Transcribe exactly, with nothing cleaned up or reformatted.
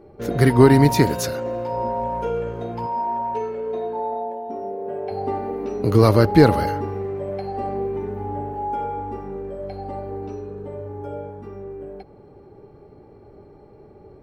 Григорий Метелица. Глава первая.